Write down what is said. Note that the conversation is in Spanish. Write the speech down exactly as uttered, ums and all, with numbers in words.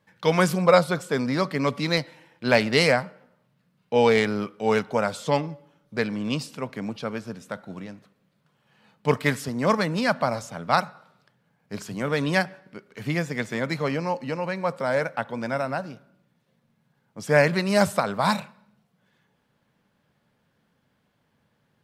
¿Cómo es un brazo extendido que no tiene la idea o el, o el corazón del ministro que muchas veces le está cubriendo? Porque el Señor venía para salvar. El Señor venía, fíjense que el Señor dijo, yo no, yo no vengo a traer, a condenar a nadie. O sea, Él venía a salvar.